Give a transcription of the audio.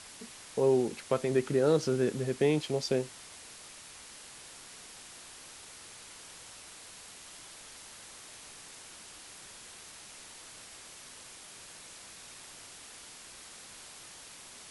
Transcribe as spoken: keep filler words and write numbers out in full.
Ou, tipo, atender crianças de, de repente, não sei.